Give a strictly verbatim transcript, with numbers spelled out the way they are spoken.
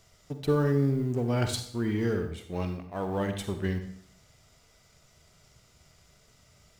During the last three years, when our rights were being